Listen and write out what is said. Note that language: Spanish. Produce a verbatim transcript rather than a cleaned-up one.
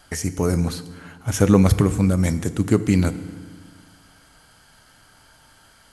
Sí podemos hacerlo más profundamente. ¿Tú qué opinas?